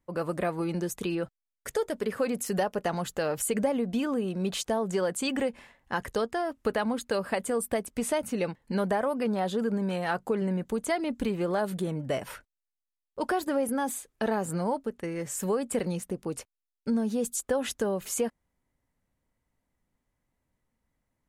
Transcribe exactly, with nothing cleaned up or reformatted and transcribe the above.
в игровую индустрию. Кто-то приходит сюда, потому что всегда любил и мечтал делать игры, а кто-то потому что хотел стать писателем, но дорога неожиданными окольными путями привела в геймдев. У каждого из нас разный опыт и свой тернистый путь, но есть то, что всех